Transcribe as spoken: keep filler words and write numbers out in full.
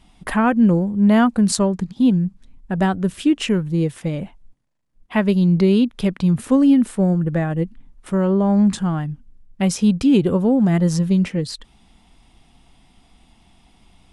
The cardinal now consulted him about the future of the affair, having indeed kept him fully informed about it for a long time, as he did of all matters of interest.